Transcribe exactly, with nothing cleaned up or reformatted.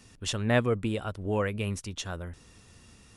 We shall never be at war against each other.